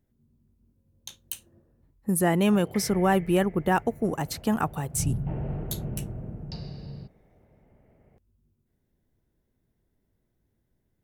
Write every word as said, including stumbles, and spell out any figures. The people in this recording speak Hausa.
Zane mai kusurwa biyar guda uku a cikin akwati.